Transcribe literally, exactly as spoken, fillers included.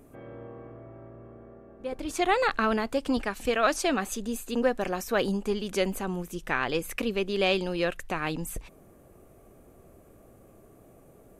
Beatrice Rana ha una tecnica feroce ma si distingue per la sua intelligenza musicale, scrive di lei il New York Times.